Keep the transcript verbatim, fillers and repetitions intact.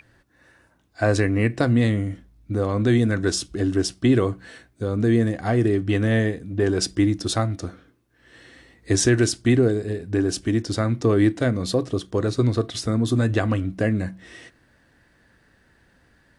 A discernir también de dónde viene el, res- el respiro, de dónde viene aire, viene del Espíritu Santo. Ese respiro de, del Espíritu Santo habita en nosotros, por eso nosotros tenemos una llama interna.